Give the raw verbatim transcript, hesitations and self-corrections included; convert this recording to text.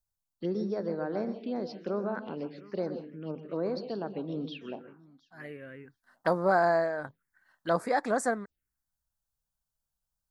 L'illa de València es troba a l'extrem nord-oest de la península. ايوه ايوه طب آه، لو في اكل مثلا